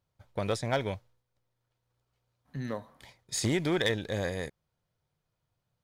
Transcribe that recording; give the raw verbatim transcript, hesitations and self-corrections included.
cuando hacen algo. No. Sí, dude, el, eh,